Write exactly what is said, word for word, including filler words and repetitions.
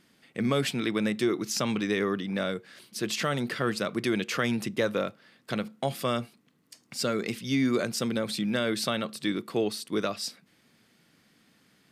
emotionally when they do it with somebody they already know. So to try and encourage that, we're doing a train together kind of offer. So if you and somebody else you know sign up to do the course with us,